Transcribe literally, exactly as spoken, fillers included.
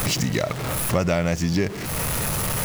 یکدیگر و در نتیجه